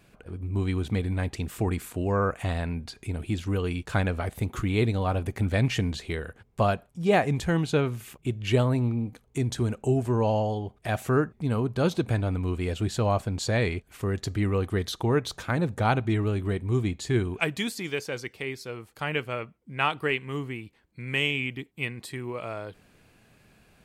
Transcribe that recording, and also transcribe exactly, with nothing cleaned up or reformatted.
The movie was made in nineteen forty-four, and, you know, he's really kind of, I think, creating a lot of the conventions here. But yeah, in terms of it gelling into an overall effort, you know, it does depend on the movie, as we so often say. For it to be a really great score, it's kind of got to be a really great movie, too. I do see this as a case of kind of a not great movie made into a